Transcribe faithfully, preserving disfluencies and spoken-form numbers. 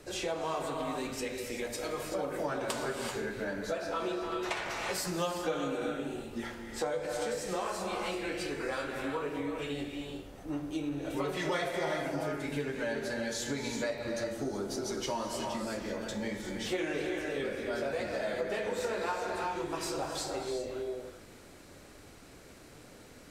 The sheer miles will give you the exact figure. It's over four hundred kilograms. But I mean, it's not going in. Yeah. So it's just nice when you anchor it to the ground if you want to do any in. Well, if you weigh four hundred fifty kilograms and you're swinging backwards and forwards, there's a chance that you may be able to move the machine. Correct. But, so that, but that also allows you to have your muscle ups and your